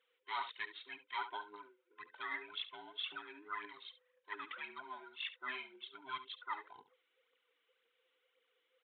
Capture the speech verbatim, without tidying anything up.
Bastards sleep up on them, the crows fall swimming rails, and between the walls screams the woods crackle.